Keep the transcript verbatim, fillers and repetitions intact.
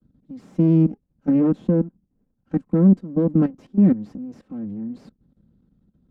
You see, Alyosha, I've grown to love my tears in these five years.